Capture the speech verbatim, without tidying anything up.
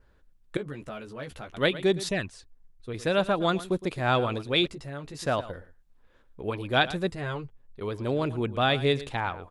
Gudbrand thought his wife talked right good sense, so he set off at once with the cow on his way to town to sell her. But when he got to the town, there was no one who would buy his cow.